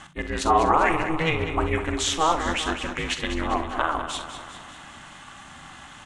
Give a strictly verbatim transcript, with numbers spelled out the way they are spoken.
It is all right indeed when you can slaughter such a beast in your own house.